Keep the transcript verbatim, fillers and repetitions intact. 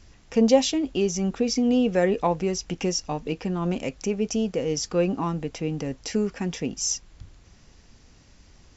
Congestion is increasingly very obvious because of economic activity that is going on between the two countries.